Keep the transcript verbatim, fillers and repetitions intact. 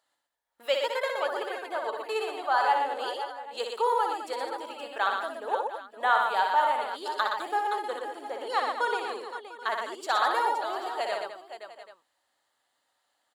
వెతకడం మొదలుపెట్టిన ఒకటి రెండు వారాల్లోనే ఎక్కువ మంది జనం తిరిగే ప్రాంతంలో నా వ్యాపారానికి అద్దె భవనం దొరుకుతుందని అనుకోలేదు. అది చాలా ఉపయోగకరం.